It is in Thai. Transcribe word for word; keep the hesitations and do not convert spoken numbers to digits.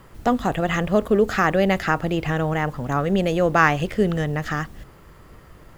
ต้องขอประทานโทษคุณลูกค้าด้วยนะคะพอดีทางโรงแรมของเราไม่มีนโยบายให้คืนเงินนะคะ